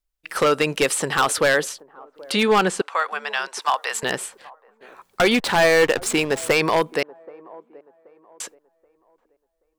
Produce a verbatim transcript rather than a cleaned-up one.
clothing, gifts, and housewares? Do you want to support women-owned small business? Are you tired of seeing the same old thing